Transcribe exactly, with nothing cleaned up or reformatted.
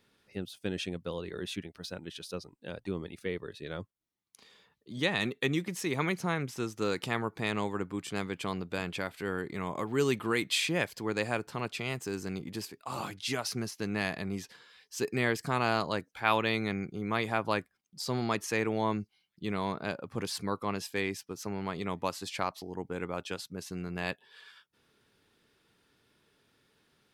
his finishing ability or his shooting percentage just doesn't uh, do him any favors, you know? Yeah, and, and you can see how many times does the camera pan over to Buchnevich on the bench after, you know, a really great shift where they had a ton of chances and you just, oh, I just missed the net. And he's sitting there, he's kind of like pouting, and he might have like, someone might say to him, you know, uh, put a smirk on his face, but someone might, you know, bust his chops a little bit about just missing the net.